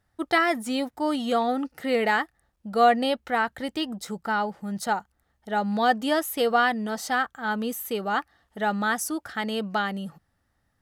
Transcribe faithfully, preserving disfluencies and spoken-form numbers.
एउटा जीवको यौन क्रीडा गर्ने प्राकृतिक झुकाउ हुन्छ र मद्य सेवा नसा आमिष सेवा र मासु खाने बानी हो।